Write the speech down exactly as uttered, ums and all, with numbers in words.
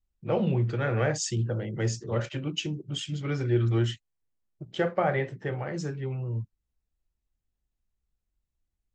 Não muito, né? Não é assim também, mas eu acho que do time, dos times brasileiros hoje, o que aparenta ter mais ali um,